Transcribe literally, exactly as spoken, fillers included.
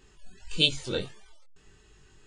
Keighley.